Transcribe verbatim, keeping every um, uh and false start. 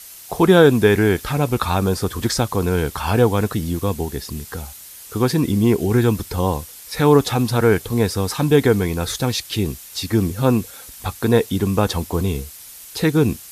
코리아연대를 탄압을 가하면서 조직사건을 가하려고 하는 그 이유가 뭐겠습니까? 그것은 이미 오래전부터 세월호 참사를 통해서 삼백여 명이나 수장시킨 지금 현 박근혜 이른바 정권이 최근